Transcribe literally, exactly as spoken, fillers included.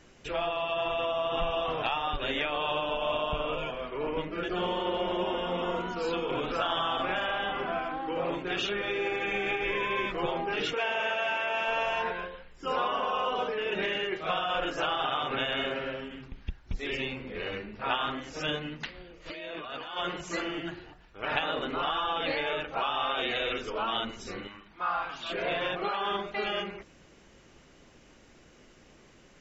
Singen, tanzen, vielen Tanzen, hellen Lagerfeuers glanzen, Marsche, Bronfen,